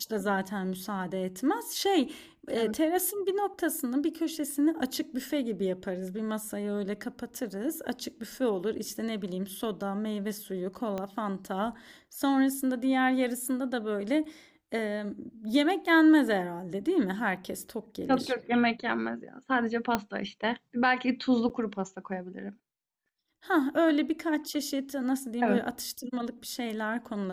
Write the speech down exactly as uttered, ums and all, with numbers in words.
işte zaten müsaade etmez. Şey, e, Evet. terasın bir noktasını, bir köşesini açık büfe gibi yaparız. Bir masayı öyle kapatırız. Açık büfe olur. İşte ne bileyim soda, meyve suyu, kola, fanta. Sonrasında diğer yarısında da böyle e, yemek yenmez herhalde, değil mi? Herkes tok Yok gelir. yok yemek yenmez ya. Sadece pasta işte. Belki tuzlu kuru pasta koyabilirim. Ha, öyle birkaç çeşit nasıl diyeyim böyle Evet. atıştırmalık bir şeyler konulabilir.